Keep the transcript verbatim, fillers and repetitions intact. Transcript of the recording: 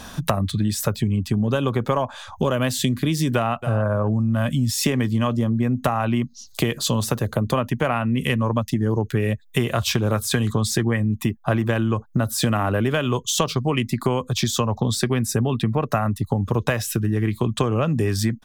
tanto degli Stati Uniti, un modello che però ora è messo in crisi da eh, un insieme di nodi ambientali che sono stati accantonati per anni e normative europee e accelerazioni conseguenti a livello nazionale. A livello sociopolitico ci sono conseguenze molto importanti, con proteste degli agricoltori olandesi